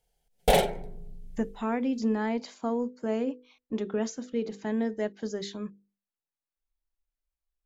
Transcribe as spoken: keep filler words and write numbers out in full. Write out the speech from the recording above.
The party denied foul play and aggressively defended their position.